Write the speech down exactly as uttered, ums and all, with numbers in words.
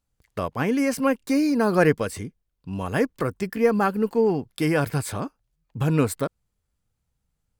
तपाईँले यसमा केही नगरेपछि मलाई प्रतिक्रिया माग्नुको केही अर्थ छ? भन्नुहोस् त?